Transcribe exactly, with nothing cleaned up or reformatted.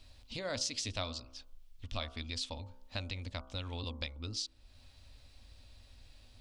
Here are sixty thousand, replied Phileas Fogg, handing the captain a roll of bank bills.